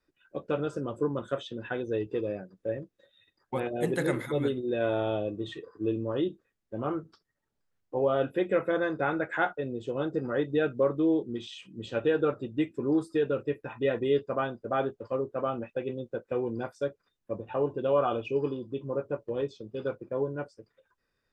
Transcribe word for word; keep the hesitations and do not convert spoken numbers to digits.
اكتر ناس المفروض ما نخافش من حاجه زي كده يعني، فاهم؟ آه، وانت بالنسبه كمحمد. لل... لش... للمعيد، تمام. هو الفكره فعلا انت عندك حق ان شغلانه المعيد ديت برضو مش مش هتقدر تديك فلوس تقدر تفتح بيها بيت. طبعا انت بعد التخرج طبعا محتاج ان انت تكون نفسك، فبتحاول تدور على شغل يديك مرتب كويس عشان تقدر تكون نفسك.